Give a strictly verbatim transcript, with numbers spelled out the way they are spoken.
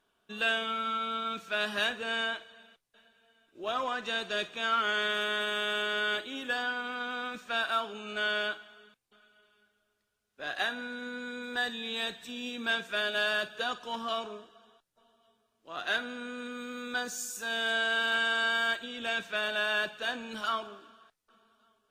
فهدى ووجدك عائلا فأغنى فأما اليتيم فلا تقهر وأما السائل فلا تنهر